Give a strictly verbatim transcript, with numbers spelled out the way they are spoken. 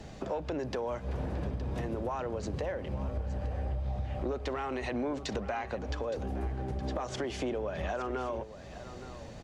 Opened the door, and the water wasn't there anymore. We looked around and it had moved to the back of the toilet. It's about three feet away. I don't know.